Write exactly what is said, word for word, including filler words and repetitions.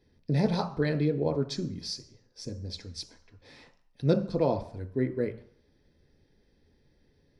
"And had hot brandy and water too, you see," said Mister Inspector, "and then cut off at a great rate."